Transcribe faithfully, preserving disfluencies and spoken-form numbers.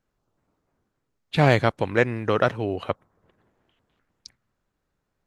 ใช่ครับผมเล่น Dota ทูครับ